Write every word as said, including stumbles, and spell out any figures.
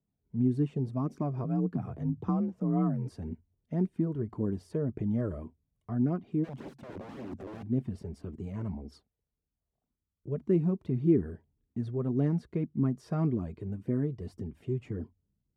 Musicians Václav Havelka and Pan Thorarensen and field recordist Sarah Pinheiro are not here just to embody the magnificence of the animals. What they hope to hear is what a landscape might sound like in the very distant future.